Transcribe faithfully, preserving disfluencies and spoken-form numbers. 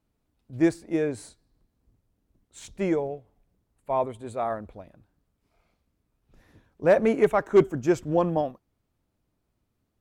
this is still Father's desire and plan. Let me, if I could, for just one moment,